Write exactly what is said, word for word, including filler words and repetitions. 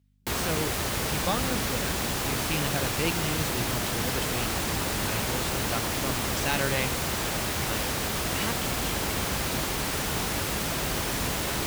So, Yvonne was there. We've seen it had a big news week on Twitter between Mike Wilson and Donald Trump on Saturday.